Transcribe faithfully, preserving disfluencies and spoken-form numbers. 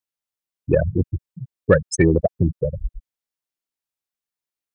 yeah, it's great to see all the back together.